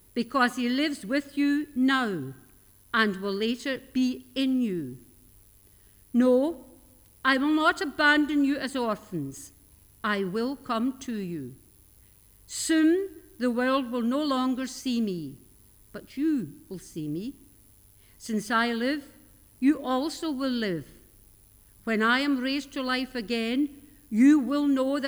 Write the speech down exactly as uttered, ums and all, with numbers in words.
because he lives with you now and will later be in you. No, I will not abandon you as orphans. I will come to you. Soon the world will no longer see me, but you will see me. Since I live, you also will live. When I am raised to life again, you will know that